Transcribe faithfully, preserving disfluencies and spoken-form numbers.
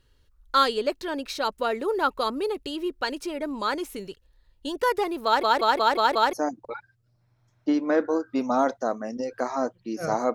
ఆ electronic shop వాళ్ళు నాకు అమ్మిన టీవీ పనిచేయడం మానేసింది, ఇంకా దాని war war war war war war